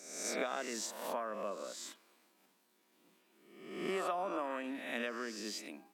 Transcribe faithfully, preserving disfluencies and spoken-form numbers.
God is far above us. He is all-knowing and ever-existing.